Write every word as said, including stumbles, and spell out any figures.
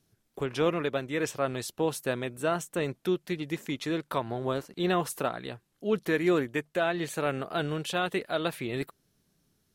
Quel giorno le bandiere saranno esposte a mezz'asta in tutti gli edifici del Commonwealth in Australia. Ulteriori dettagli saranno annunciati alla fine di